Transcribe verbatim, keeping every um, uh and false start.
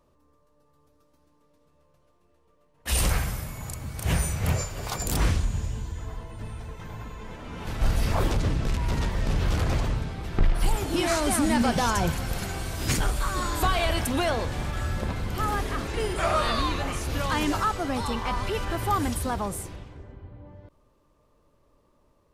Heroes never die. Fire at will. Powered up. I am operating at peak performance levels.